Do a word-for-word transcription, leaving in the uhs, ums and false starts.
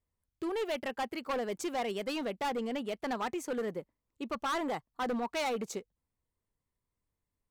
துணி வெட்டுற கத்திரிக்கோலை வச்சு வேற எதையும் வெட்டாதீங்கன்னு எத்தனை வாட்டி சொல்லுறது? இப்ப பாருங்க, அது மொக்கையாயிடுச்சு.